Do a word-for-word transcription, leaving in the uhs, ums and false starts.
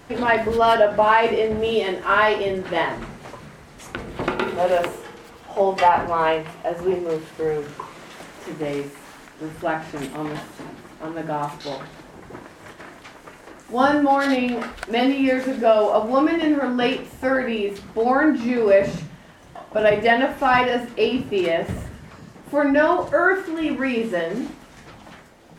My blood abide in me and I in them. Let us hold that line as we move through today's reflection on the, on the gospel. One morning, many years ago, a woman in her late thirties, born Jewish, but identified as atheist, for no earthly reason,